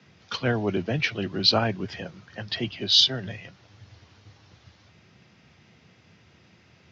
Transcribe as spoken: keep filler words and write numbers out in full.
Claire would eventually reside with him and take his surname.